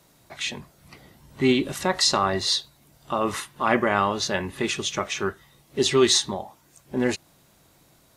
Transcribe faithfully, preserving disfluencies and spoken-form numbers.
action. The effect size of eyebrows and facial structure is really small, and there's